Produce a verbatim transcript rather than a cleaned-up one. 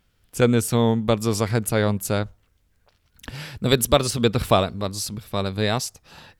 Ceny są bardzo zachęcające. No więc bardzo sobie to chwalę, bardzo sobie chwalę wyjazd.